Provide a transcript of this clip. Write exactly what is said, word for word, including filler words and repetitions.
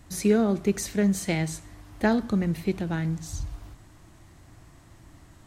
al text francès, tal com hem fet abans.